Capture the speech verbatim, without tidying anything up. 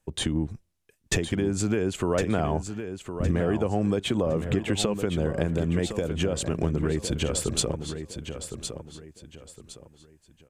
to take to it as it is for right now, as it is for right marry now, the home that you love, get yourself in there, and then make that adjustment when the rates adjust themselves.